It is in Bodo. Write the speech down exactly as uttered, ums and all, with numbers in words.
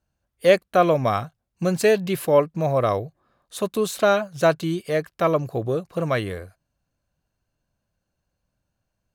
एक तालमआ मोनसे डिफ़ॉल्ट महराव चतुस्रा-जाति एक तालमखौबो फोरमायो।